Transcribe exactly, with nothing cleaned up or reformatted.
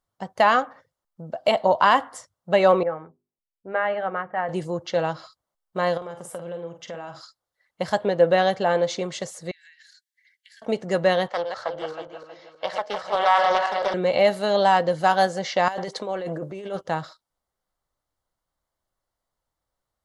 אתה או את ביום יום. מהי רמת האדיבות שלך? מהי רמת הסבלנות שלך? איך את מדברת לאנשים שסביבך? איך את מתגברת על פחדים? איך את יכולה ללכת על מעבר לדבר הזה שעד אתמול הגביל אותך?